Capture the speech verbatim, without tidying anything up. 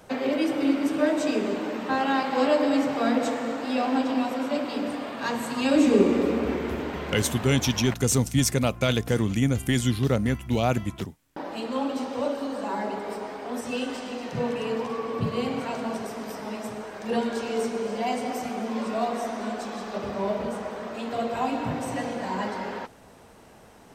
do espírito esportivo, para a glória do esporte e honra de nossas equipes. Assim eu juro. A estudante de Educação Física Natália Carolina fez o juramento do árbitro. Em nome de todos os árbitros, consciente de que prometo cumpriremos as nossas funções durante esse vigésimo segundo Jogos Estudantis de Campinas, em total imparcialidade,